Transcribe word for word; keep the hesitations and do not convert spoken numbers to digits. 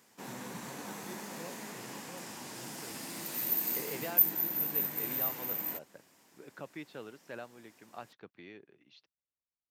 E, evi her türlü çözeriz. Evi yağmalarız zaten. Böyle kapıyı çalarız. Selamünaleyküm, aç kapıyı, işte